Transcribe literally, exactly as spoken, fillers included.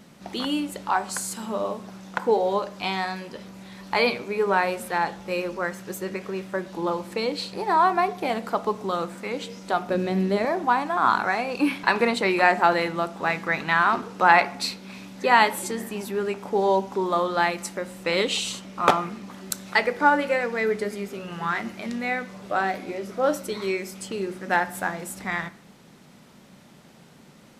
These are so cool, and I didn't realize that they were specifically for glowfish. You know, I might get a couple glowfish, dump them in there. Why not, right? I'm gonna show you guys how they look like right now, but yeah, it's just these really cool glow lights for fish. Um, I could probably get away with just using one in there, but you're supposed to use two for that size tank.